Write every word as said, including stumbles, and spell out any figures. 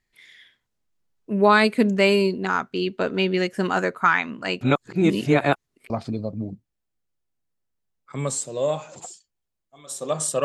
Why could they not be, but maybe like some other crime, like No, yeah, في ليفربول. محمد صلاح محمد صلاح الصراحة